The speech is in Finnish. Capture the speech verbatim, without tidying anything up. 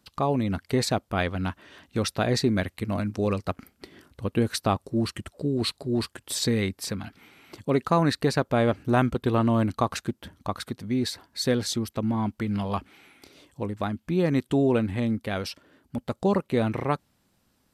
kauniina kesäpäivänä, josta esimerkki noin vuodelta tuhatyhdeksänsataakuusikymmentäkuusi kuusikymmentäseitsemän. Oli kaunis kesäpäivä, lämpötila noin kaksikymmentä kaksikymmentäviisi celsiusta maanpinnalla. Oli vain pieni tuulen henkäys, mutta korkean rak-